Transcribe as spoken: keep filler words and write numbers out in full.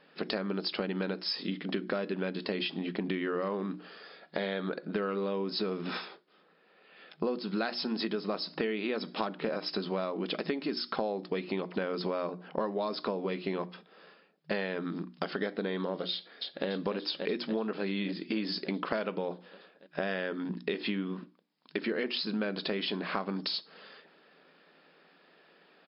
for ten minutes, twenty minutes. You can do guided meditation. You can do your own. Um, there are loads of loads of lessons. He does lots of theory. He has a podcast as well, which I think is called Waking Up now as well, or it was called Waking Up. Um, I forget the name of it, um, but it's it's wonderful. He's he's incredible. Um, if you if you're interested in meditation, haven't